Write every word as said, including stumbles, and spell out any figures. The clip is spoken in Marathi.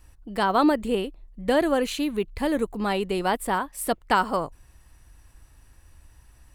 गावामध्ये दर वर्षी विठ्ठल रुक्माई देवाचा सप्ताह.